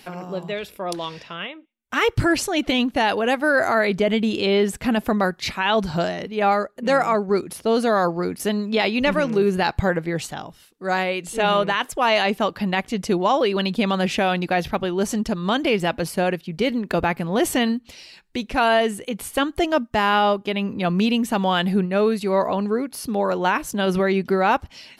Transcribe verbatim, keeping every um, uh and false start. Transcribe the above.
haven't oh. lived there for a long time. I personally think that whatever our identity is kind of from our childhood, yeah, our, mm-hmm. they're our roots. Those are our roots. And yeah, you never mm-hmm. lose that part of yourself, right? So mm-hmm. that's why I felt connected to Wally when he came on the show. And you guys probably listened to Monday's episode. If you didn't, go back and listen, because it's something about getting, you know, meeting someone who knows your own roots, more or less, knows where you grew up.